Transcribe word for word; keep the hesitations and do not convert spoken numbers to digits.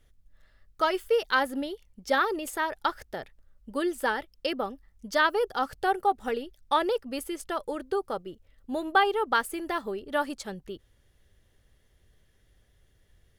କୈଫି ଆଜମୀ, ଜାଁ ନିସାର ଅଖତର, ଗୁଲଜାର ଏବଂ ଜାଭେଦ ଅଖତରଙ୍କ ଭଳି ଅନେକ ବିଶିଷ୍ଟ ଉର୍ଦ୍ଦୁ କବି ମୁମ୍ବାଇର ବାସିନ୍ଦା ହୋଇ ରହିଛନ୍ତି ।